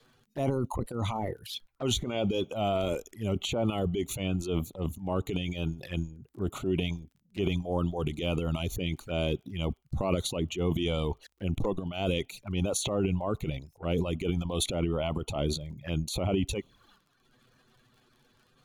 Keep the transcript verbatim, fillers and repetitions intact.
better, quicker hires. I was just going to add that, uh, you know, Chad and I are big fans of, of marketing and, and recruiting getting more and more together. And I think that, you know, products like Joveo and programmatic, I mean, that started in marketing, right? Like getting the most out of your advertising. And so how do you take